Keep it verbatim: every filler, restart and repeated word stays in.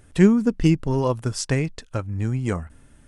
To the people of the state of New York.